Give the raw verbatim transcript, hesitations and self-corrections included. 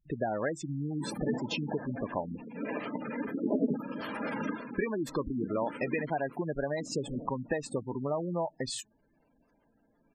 da racing news trentacinque punto com. Prima di scoprirlo è bene fare alcune premesse sul contesto Formula uno e su